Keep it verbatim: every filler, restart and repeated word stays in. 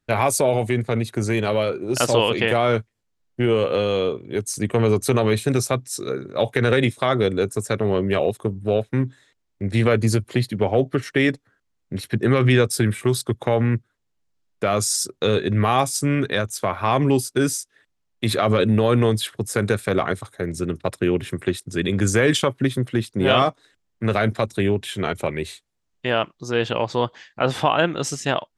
Ja, hast du auch auf jeden Fall nicht gesehen, aber ist Achso, auch okay. egal für äh, jetzt die Konversation. Aber ich finde, es hat äh, auch generell die Frage in letzter Zeit nochmal mir aufgeworfen, inwieweit diese Pflicht überhaupt besteht. Und ich bin immer wieder zu dem Schluss gekommen, dass äh, in Maßen er zwar harmlos ist, ich aber in neunundneunzig Prozent der Fälle einfach keinen Sinn in patriotischen Pflichten sehe. In gesellschaftlichen Pflichten ja, Ja. in rein patriotischen einfach nicht. Ja, sehe ich auch so. Also vor allem ist es ja